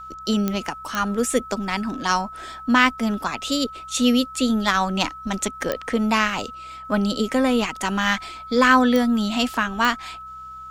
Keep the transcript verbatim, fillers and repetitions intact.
อินไปกับความรู้สึกตรงนั้นของเรามากเกินกว่าที่ชีวิตจริงเราเนี่ยมันจะเกิดขึ้นได้วันนี้อีก็เลยอยากจะมาเล่าเรื่องนี้ให้ฟังว่า